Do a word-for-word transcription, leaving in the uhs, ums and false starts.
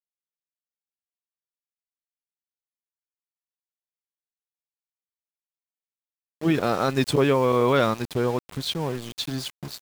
Oui, un, un nettoyeur, euh, ouais, un nettoyeur haute pression, ouais, j'utilise, je pense.